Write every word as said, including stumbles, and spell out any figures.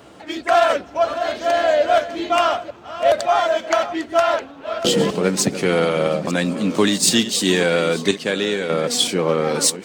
Le problème, c'est qu'on a une, une politique qui est euh, décalée euh, sur, euh, sur